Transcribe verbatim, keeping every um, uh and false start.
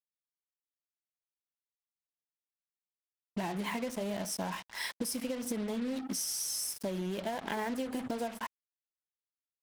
لأ، دي حاجة سيئة الصراحة. بُصّي، فكرة الناني سيئة، أنا عندي وجهة نظر في